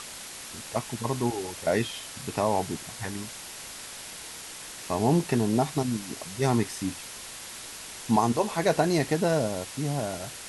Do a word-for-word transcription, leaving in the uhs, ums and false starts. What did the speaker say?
التاكو برضو العيش بتاعه بيبقى حلو، فممكن ان احنا نقضيها مكسيكي. ما عندهم حاجة تانية كده فيها